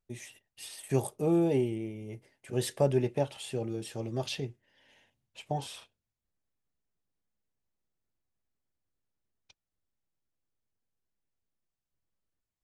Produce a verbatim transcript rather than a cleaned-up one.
sur eux et tu risques pas de les perdre sur le, sur le marché, je pense.